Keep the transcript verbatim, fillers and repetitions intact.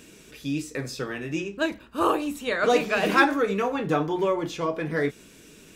peace and serenity. Like, oh, he's here. Okay, like, good. Kind of, you know when Dumbledore would show up in Harry